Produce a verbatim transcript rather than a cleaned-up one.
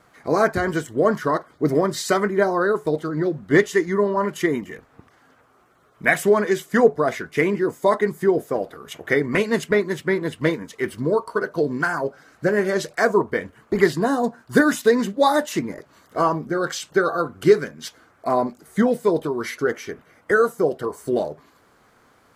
A lot of times it's one truck with one seventy dollar air filter and you'll bitch that you don't want to change it. Next one is fuel pressure. Change your fucking fuel filters, okay? Maintenance, maintenance, maintenance, maintenance. It's more critical now than it has ever been because now there's things watching it. Um, there, are, there are givens, um, fuel filter restriction, air filter flow.